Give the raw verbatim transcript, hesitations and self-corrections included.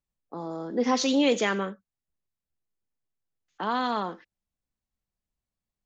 哦，那他是音乐家吗？哦，